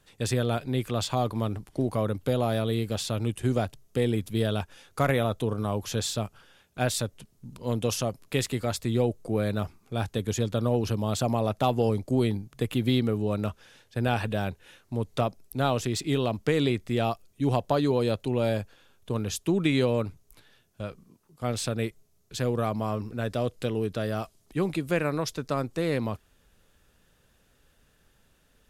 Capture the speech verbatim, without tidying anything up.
Ja siellä Niklas Hagman kuukauden pelaajaliigassa, nyt hyvät pelit vielä Karjala-turnauksessa. Ässät on tuossa keskikastin joukkueena, lähteekö sieltä nousemaan samalla tavoin kuin teki viime vuonna, se nähdään. Mutta nämä on siis illan pelit ja Juha Pajuoja tulee tuonne studioon kanssani seuraamaan näitä otteluita ja jonkin verran nostetaan teema.